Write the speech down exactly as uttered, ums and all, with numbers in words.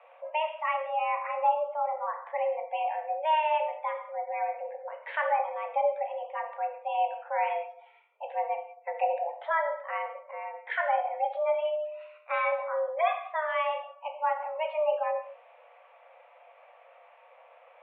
The best idea, I maybe thought of like putting the bed over there, but that was where I was going to put my cupboard, and I didn't put any plug points there because it was a, going to be a plug um, um, cupboard originally. And on that side, it was originally going to